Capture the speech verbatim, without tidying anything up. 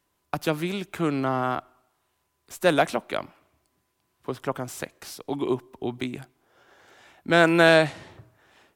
att jag vill kunna ställa klockan på klockan sex och gå upp och be. Men eh,